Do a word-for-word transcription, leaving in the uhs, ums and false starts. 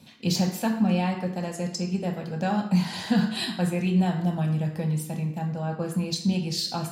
És hát szakmai elkötelezettség ide vagy oda, azért így nem, nem annyira könnyű szerintem dolgozni, és mégis azt